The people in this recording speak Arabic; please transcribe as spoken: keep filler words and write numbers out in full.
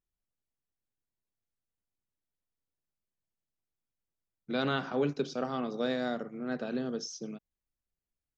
لا انا حاولت بصراحه وانا صغير ان انا اتعلمها، بس